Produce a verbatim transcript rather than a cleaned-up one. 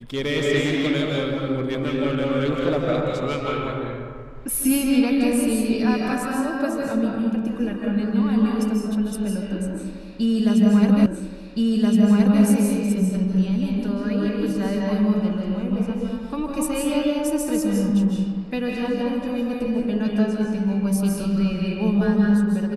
¿Quieres seguir con el mordiendo el mueble? ¿No le gusta la parte? ¿Solo el mueble? Sí, mira que sí, ha pasado, pues a mí en particular con él, ¿no? A él le gustan mucho las pelotas y las muerde, y las muerde, se, se sienten bien y todo, y pues ya dejó de morder los muebles, ¿no? Como que ese día se estresó mucho, pero ya, ya yo hoy le tengo pelotas, le tengo huesitos de, de goma, súper